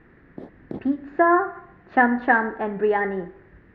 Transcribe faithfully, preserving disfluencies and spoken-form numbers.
Pizza Cham Cham and Biryani